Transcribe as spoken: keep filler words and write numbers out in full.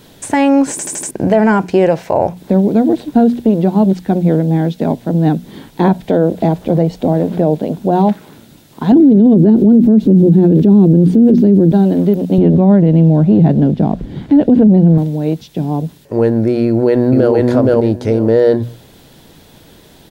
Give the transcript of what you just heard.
things, they're not beautiful. There, there were supposed to be jobs come here to Meyersdale from them after, after they started building. Well, I only know of that one person who had a job, and as soon as they were done and didn't need a guard anymore, he had no job. And it was a minimum wage job. When the windmill, windmill company came in,